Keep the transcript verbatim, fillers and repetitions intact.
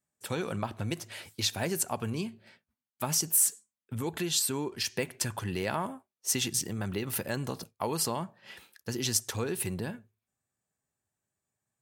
toll und macht mal mit. Ich weiß jetzt aber nie, was jetzt wirklich so spektakulär sich jetzt in meinem Leben verändert, außer, dass ich es toll finde,